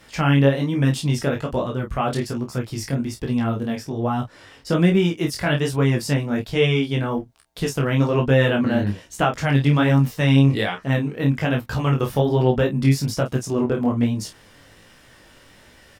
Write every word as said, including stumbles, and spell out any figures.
trying to, and you mentioned he's got a couple other projects it looks like he's going to be spitting out of the next little while. So maybe it's kind of his way of saying like, hey, you know, kiss the ring a little bit. I'm going to mm. stop trying to do my own thing yeah. and, and kind of come under the fold a little bit and do some stuff that's a little bit more mainstream.